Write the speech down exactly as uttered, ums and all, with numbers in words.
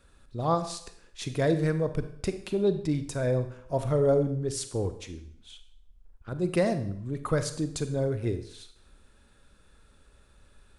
Last, she gave him a particular detail of her own misfortunes, and again requested to know his.